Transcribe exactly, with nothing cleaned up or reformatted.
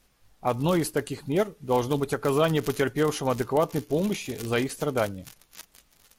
Одной из таких мер должно быть оказание потерпевшим адекватной помощи за их страдания.